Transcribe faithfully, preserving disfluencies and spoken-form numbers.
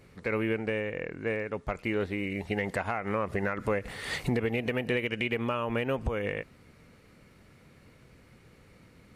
pero viven de, de los partidos y sin encajar, ¿no? Al final, pues, independientemente de que te tiren más o menos, pues